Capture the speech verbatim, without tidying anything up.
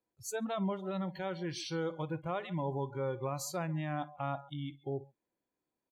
Semra, možda da nam kažeš o detaljima ovog glasanja, a i o